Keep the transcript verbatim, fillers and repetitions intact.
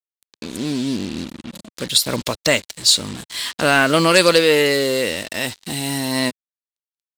mm, puoi aggiustare un po' a te, insomma. Allora, l'onorevole eh, eh,